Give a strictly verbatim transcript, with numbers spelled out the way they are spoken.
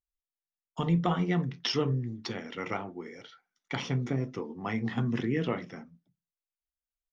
Oni bai am drymder yr awyr, gallem feddwl mai yng Nghymru yr oeddem.